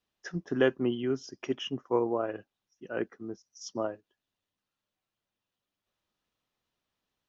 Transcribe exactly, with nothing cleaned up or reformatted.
To let me use the kitchen for a while, the alchemist smiled.